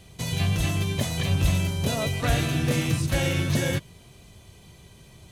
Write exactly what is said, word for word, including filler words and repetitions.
The friendly stranger.